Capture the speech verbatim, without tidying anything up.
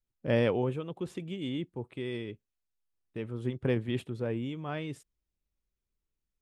É, hoje eu não consegui ir porque teve os imprevistos aí, mas